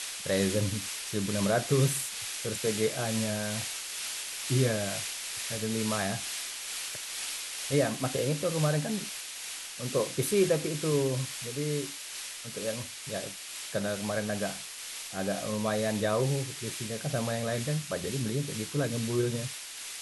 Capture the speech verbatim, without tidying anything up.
Ryzen seribu enam ratus, terus V G A nya iya Ryzen lima ya. Iya, pakai yang itu kemarin kan untuk P C, tapi itu jadi untuk yang ya karena kemarin agak agak lumayan jauh P C-nya kan sama yang lain kan, Pak, jadi belinya kayak gitulah ngebuilnya.